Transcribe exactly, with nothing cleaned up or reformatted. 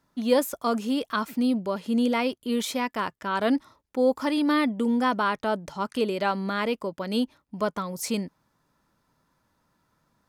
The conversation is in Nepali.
यसअघि आफ्नी बहिनीलाई ईर्ष्याका कारण पोखरीमा डुङ्गाबाट धकेलेर मारेको पनि बताउँछिन्।